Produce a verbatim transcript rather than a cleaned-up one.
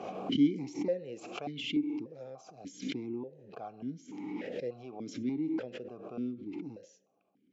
He extended his friendship to us as fellow gardeners, and he was very comfortable with us.